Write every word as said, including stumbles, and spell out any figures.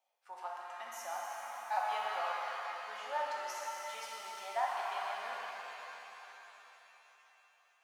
Vous votez vingt-cinq. À bientôt. Bonjour à tous. Je suis Michaela et bienvenue